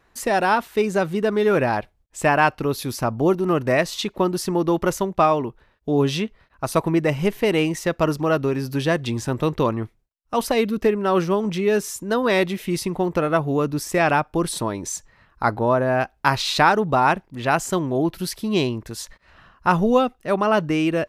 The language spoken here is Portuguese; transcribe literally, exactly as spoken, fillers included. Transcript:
Ceará fez a vida melhorar. Ceará trouxe o sabor do Nordeste quando se mudou para São Paulo. Hoje, a sua comida é referência para os moradores do Jardim Santo Antônio. Ao sair do terminal João Dias, não é difícil encontrar a rua do Ceará Porções. Agora, achar o bar já são outros quinhentos. A rua é uma ladeira